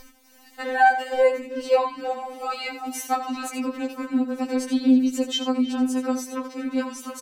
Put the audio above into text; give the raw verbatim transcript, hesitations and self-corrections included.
Radę Regionalną Województwa Podlaskiego Platformy Obywatelskiej i wiceprzewodniczącego struktury Białostockiej.